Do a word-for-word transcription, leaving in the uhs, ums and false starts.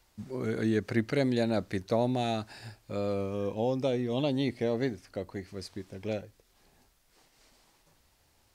je pripremljena, pitoma, onda i ona njih, evo vidite kako ih vaspita, gledajte.